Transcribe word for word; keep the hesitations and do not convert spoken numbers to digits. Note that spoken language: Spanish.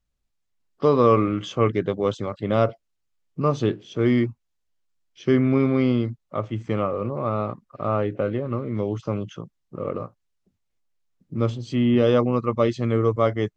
todo el sol que te puedes imaginar. No sé, soy, soy muy, muy aficionado, ¿no? A, a Italia, ¿no? Y me gusta mucho, la verdad. No sé si hay algún otro país en Europa que